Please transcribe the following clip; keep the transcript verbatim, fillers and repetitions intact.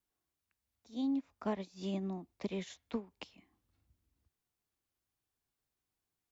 кинь в корзину три штуки